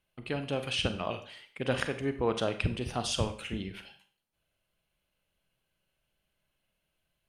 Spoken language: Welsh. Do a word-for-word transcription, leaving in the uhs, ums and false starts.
Hogiau'n defosiynol gyda chydwybodau cymdeithasol cryf.